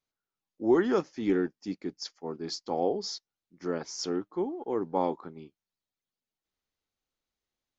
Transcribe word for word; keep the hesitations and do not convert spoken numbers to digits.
Were your theatre tickets for the stalls, dress circle or balcony?